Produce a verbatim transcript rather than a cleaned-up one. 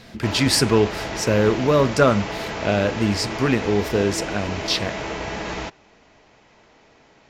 producible. So well done, uh, these brilliant authors, and check